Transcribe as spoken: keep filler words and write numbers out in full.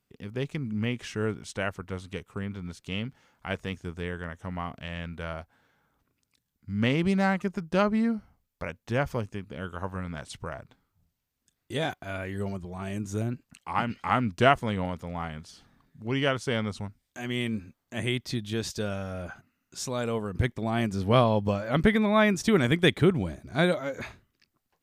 if they can make sure that Stafford doesn't get creamed in this game, I think that they are going to come out and uh, maybe not get the W, but I definitely think they're covering that spread. Yeah, uh, you're going with the Lions then? I'm I'm definitely going with the Lions. What do you got to say on this one? I mean, I hate to just uh, slide over and pick the Lions as well, but I'm picking the Lions too, and I think they could win. I, I